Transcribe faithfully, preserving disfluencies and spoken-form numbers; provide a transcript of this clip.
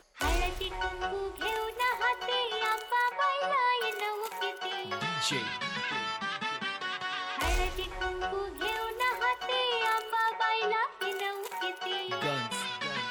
हळदी कुंकू घेऊन हाती आंबा बाईला नवकिती हळदी कुंकू घेऊन हाती आंबा बाईला नवकिती